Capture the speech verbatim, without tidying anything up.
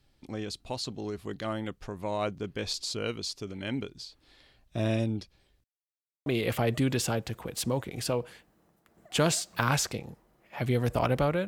as possible if we're going to provide the best service to the members. And me, if I do decide to quit smoking, so just asking, have you ever thought about it?